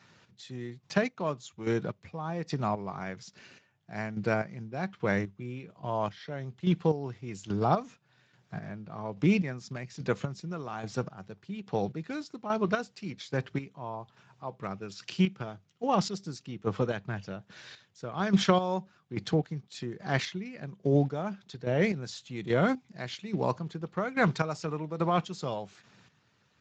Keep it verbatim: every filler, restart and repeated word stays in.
to take God's word, apply it in our lives. And uh, in that way, we are showing people his love, and our obedience makes a difference in the lives of other people, because the Bible does teach that we are our brother's keeper, or our sister's keeper for that matter. So I'm Charles. We're talking to Ashley and Olga today in the studio. Ashley, welcome to the program. Tell us a little bit about yourself.